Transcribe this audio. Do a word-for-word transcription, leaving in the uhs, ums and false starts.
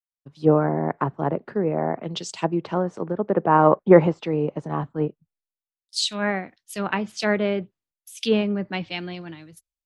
of your athletic career and just have you tell us a little bit about your history as an athlete. Sure. So I started skiing with my family when I was